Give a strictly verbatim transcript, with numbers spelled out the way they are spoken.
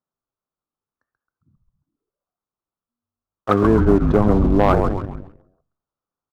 I really don't like